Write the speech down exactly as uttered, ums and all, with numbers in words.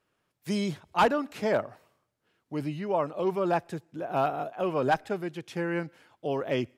The I don't care whether you are an over-lacto, uh, over-lacto vegetarian or a